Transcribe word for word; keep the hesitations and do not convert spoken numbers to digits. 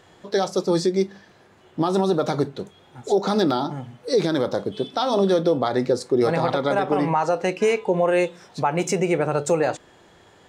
আস্তে আস্তে হয়েছে কি মাঝে মাঝে ব্যথা করতো, ওখানে না এইখানে ব্যথা করতো, তাই অনুযায়ী হয়তো বাড়ি কাজ করি, হাঁটাহাঁটি করি, মাজা থেকে কোমরে বা নিচের দিকে ব্যথাটা চলে আসে।